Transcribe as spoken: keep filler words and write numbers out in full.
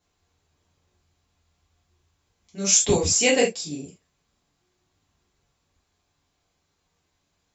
ну что все такие